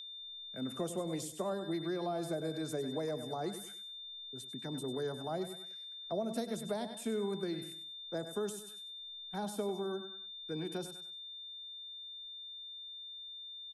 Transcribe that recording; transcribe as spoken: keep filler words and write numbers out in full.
And of course, when we start, we realize that it is a way of life. This becomes a way of life. I want to take us back to the that first Passover, the New Testament.